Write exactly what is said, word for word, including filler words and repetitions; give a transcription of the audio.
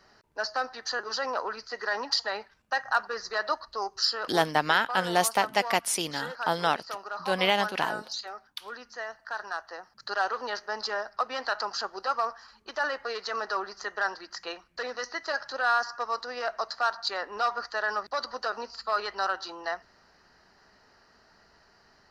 L'endemà, en l'estat de Katsina, al nord, d'on era natural. która również będzie objęta tą przebudową i dalej pojedziemy do ulicy Brandwickiej. To inwestycja, która spowoduje otwarcie nowych terenów pod budownictwo jednorodzinne.